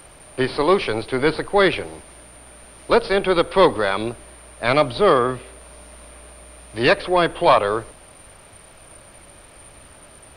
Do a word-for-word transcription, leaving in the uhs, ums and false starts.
the solutions to this equation. Let's enter the program and observe the X Y plotter